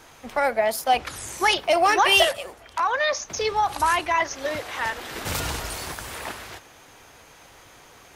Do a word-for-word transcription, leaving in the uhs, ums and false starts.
In progress. Like, wait, it won't be. A, I want to see what my guy's loot had.